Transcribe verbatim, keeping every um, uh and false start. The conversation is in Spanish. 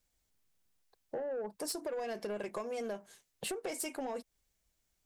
Uh, está súper bueno, te lo recomiendo. Yo empecé como